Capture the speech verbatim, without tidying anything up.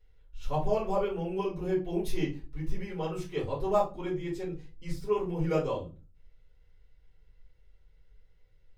সফলভাবে মঙ্গল গ্রহে পৌঁছে পৃথিবীর মানুষকে হতবাক করে দিয়েছেন ইসরোর মহিলা দল।